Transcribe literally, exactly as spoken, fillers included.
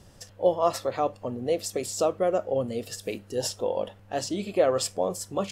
or ask for help on the Navy Space subreddit or Navy Space Discord, as you can get a response much